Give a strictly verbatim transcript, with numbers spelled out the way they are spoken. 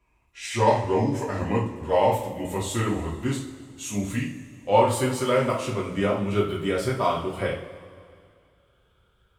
شاہ رؤف Ahmad Rafat مفسر محدث صوفی اور سلسلہ نقشبندیہ مجددیہ سے تعلق ہے۔